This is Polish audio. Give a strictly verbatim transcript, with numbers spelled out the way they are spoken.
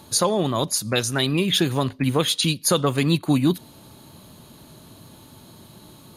Wesołą noc, bez najmniejszych wątpliwości co do wyniku jutro